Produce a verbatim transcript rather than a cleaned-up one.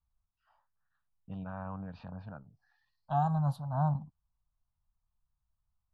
en la Universidad Nacional. Ah, la nacional.